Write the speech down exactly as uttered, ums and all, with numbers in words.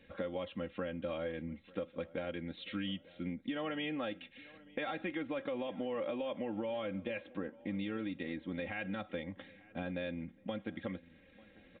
I watched my friend die and stuff like that in the streets, and you know what I mean? Like, I think it was like a lot more, a lot more raw and desperate in the early days when they had nothing, and then once they become a